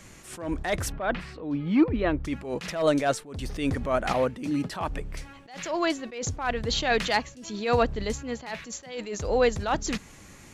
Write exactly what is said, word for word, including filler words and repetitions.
From expats or you young people telling us what you think about our daily topic. That's always the best part of the show, Jackson, to hear what the listeners have to say. There's always lots of